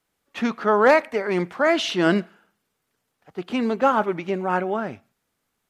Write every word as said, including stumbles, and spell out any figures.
to correct their impression that the kingdom of God would begin right away.